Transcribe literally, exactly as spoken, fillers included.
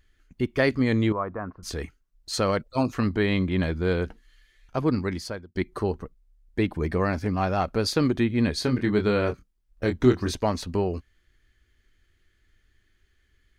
it gave me a new identity. So I'd gone from being, you know, the, I wouldn't really say the big corporate bigwig or anything like that, but somebody, you know, somebody with a, a good, responsible